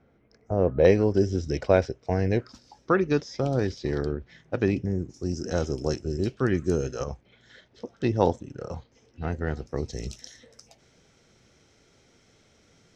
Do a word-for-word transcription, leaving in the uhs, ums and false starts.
Uh, bagel. This is the classic plain. They're pretty good size here. I've been eating these as of lately. They're pretty good though. It's pretty healthy though. Nine grams of protein.